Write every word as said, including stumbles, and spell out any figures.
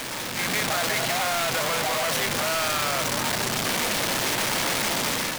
Ini tadi kita dapat informasi uh,